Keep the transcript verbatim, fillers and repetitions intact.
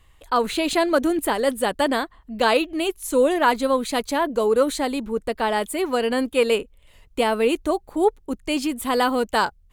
अवशेषांमधून चालत जाताना गाईडने चोळ राजवंशाच्या गौरवशाली भूतकाळाचे वर्णन केले, त्यावेळी तो खूप उत्तेजित झाला होता.